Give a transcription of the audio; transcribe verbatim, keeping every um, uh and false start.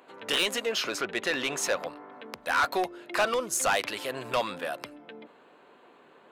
Drehen Sie den Schlüssel bitte links herum. Der Akku kann nun seitlich entnommen werden.